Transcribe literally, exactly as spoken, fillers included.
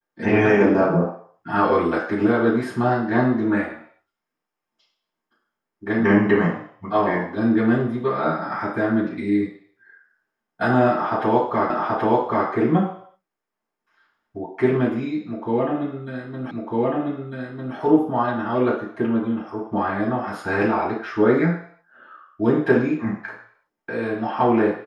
ايه هي اللعبة؟ هقول لك اللعبة دي اسمها جانج مان. جانج جانج مان. اه اوكي. جانج مان دي بقى هتعمل ايه؟ انا هتوقع هتوقع كلمة، والكلمة دي مكونة من من مكونة من من حروف معينة. هقول لك الكلمة دي من حروف معينة وهسهلها عليك شوية، وانت ليك مم. آه، محاولات.